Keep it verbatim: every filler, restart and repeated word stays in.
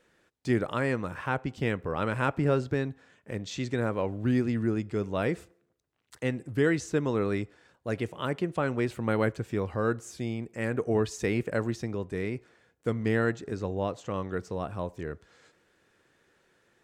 dude, I am a happy camper. I'm a happy husband, and she's going to have a really, really good life. And very similarly, like if I can find ways for my wife to feel heard, seen, and or safe every single day, the marriage is a lot stronger. It's a lot healthier.